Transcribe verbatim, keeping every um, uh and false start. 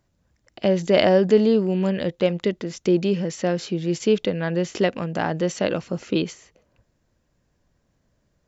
as the elderly woman attempted to steady herself she received another slap on the other side of her face